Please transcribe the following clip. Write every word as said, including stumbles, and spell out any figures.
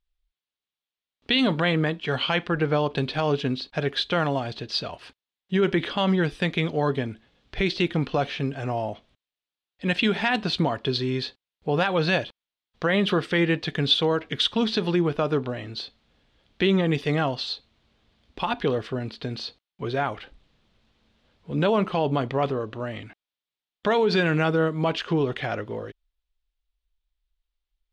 Being a brain meant your hyper-developed intelligence had externalized itself. You had become your thinking organ, pasty complexion and all. And if you had the smart disease, well, that was it. Brains were fated to consort exclusively with other brains. Being anything else, popular for instance, was out. Well, no one called my brother a brain. Bro was in another, much cooler category.